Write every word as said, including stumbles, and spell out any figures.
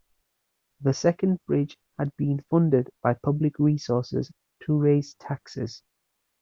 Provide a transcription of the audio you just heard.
The second bridge had been funded by public resources to raise taxes.